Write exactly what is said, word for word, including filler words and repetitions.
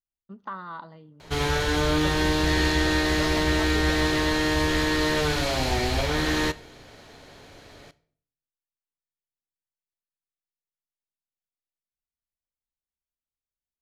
น้ำตา อะไรอย่างเงี้ย จะดู ก็แอบชอบดูแบบนั้น